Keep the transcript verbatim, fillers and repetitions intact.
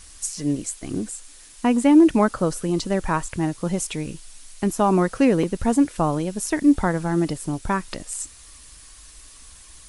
in these things, I examined more closely into their past medical history, and saw more clearly the present folly of a certain part of our medicinal practice.